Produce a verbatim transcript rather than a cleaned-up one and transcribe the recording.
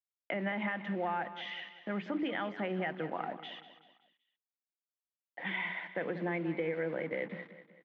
and I had to watch, there was something else I had to watch that was ninety day related.